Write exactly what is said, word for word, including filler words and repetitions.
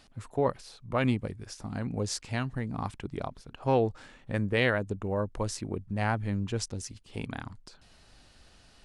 Of course, Bunny by this time was scampering off to the opposite hole, and there at the door Pussy would nab him just as he came out.